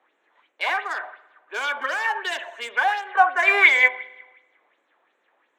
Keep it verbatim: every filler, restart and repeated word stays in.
Ever, the grandest event of the year.